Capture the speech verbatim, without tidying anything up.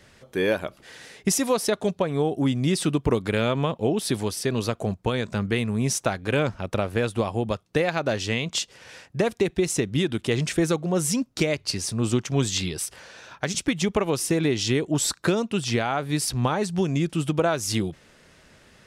Terra. E se você acompanhou o início do programa, ou se você nos acompanha também no Instagram, através do arroba Terra da Gente, deve ter percebido que a gente fez algumas enquetes nos últimos dias. A gente pediu para você eleger os cantos de aves mais bonitos do Brasil.